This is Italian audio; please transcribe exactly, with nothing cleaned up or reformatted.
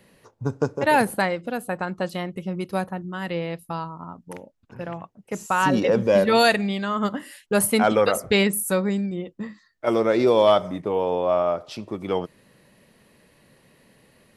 Però sai, però sai, tanta gente che è abituata al mare fa, boh, però che Sì, palle è tutti i vero. giorni, no? L'ho sentito Allora, spesso, quindi... allora io abito a cinque chilometri